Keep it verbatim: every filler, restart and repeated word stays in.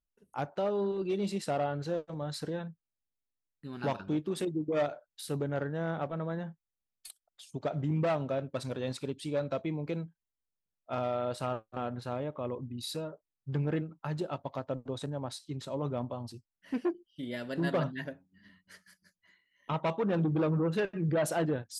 Atau gini sih saran saya Mas Rian. Gimana, waktu kan? Itu saya juga sebenarnya apa namanya suka bimbang kan pas ngerjain skripsi kan, tapi mungkin uh, saran saya kalau bisa dengerin aja apa kata dosennya Mas, insya Allah gampang sih. Iya benar-benar. Apapun yang dibilang dosen gas aja,